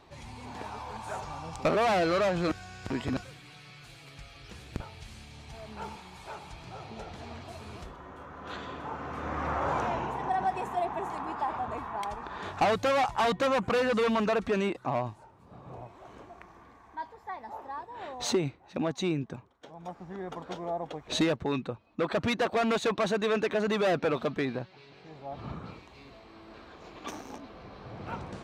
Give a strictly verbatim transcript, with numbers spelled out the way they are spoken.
Allora, allora sono vicino. Sembrava di essere perseguitata dai fari. A ottava, a ottava presa dobbiamo andare piani. Oh. Ma tu sai la strada o? Sì, siamo a Cinto. Non basta seguire Portogruaro poi. Sì, appunto. L'ho capita quando siamo passati davanti a casa di Beppe, l'ho capita. Esatto.